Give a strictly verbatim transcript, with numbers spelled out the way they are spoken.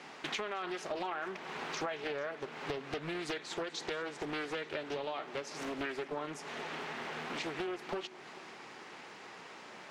You turn on this alarm. It's right here. The, the, the music switch. There is the music and the alarm. This is the music ones. You should hear this push.